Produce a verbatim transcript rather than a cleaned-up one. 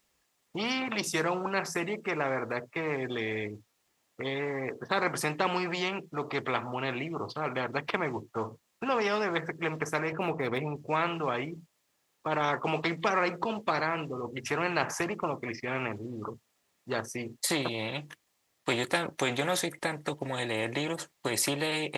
Y le hicieron una serie que la verdad es que le, eh, o sea, representa muy bien lo que plasmó en el libro, o sea, la verdad es que me gustó. Lo veía de vez, le empecé a leer como que de vez en cuando ahí, para como que ir para ir comparando lo que hicieron en la serie con lo que le hicieron en el libro, y así. Sí, pues yo, tan, pues yo no soy tanto como de leer libros, pues sí le